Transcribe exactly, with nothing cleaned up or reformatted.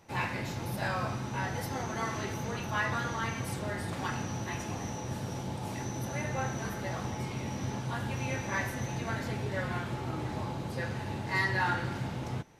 package. So uh, this one would normally be forty-five online, in stores twenty. Nice one. Yeah. So we have both those available to you. I'll give you your price if you do want to take either one home. So, and um,